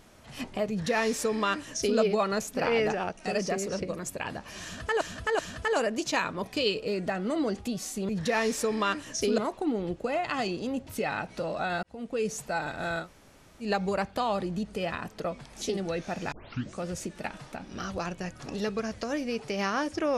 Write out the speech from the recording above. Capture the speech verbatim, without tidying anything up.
Eri già insomma sì, sulla buona strada, esatto, era già sì, sulla sì. buona strada. Allora, allora, allora diciamo che eh, da non moltissimi, già insomma, sì. sulla, no, comunque hai iniziato uh, con questa uh, laboratori di teatro. Sì. Ce ne vuoi parlare? Di cosa si tratta? Ma guarda, i laboratori di teatro